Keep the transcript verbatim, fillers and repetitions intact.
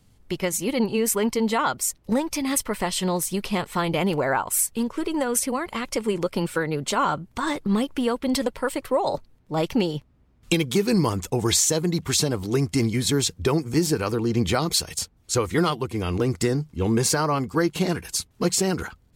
Because you didn't use LinkedIn Jobs. LinkedIn has professionals you can't find anywhere else, including those who aren't actively looking for a new job, but might be open to the perfect role, like me. In a given month, over seventy percent of LinkedIn users don't visit other leading job sites. So if you're not looking on LinkedIn, you'll miss out on great candidates, like Sandra.